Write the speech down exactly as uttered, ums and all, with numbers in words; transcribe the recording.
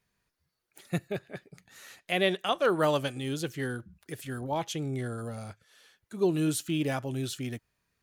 And in other relevant news, if you're if you're watching your uh, Google News feed, Apple News feed,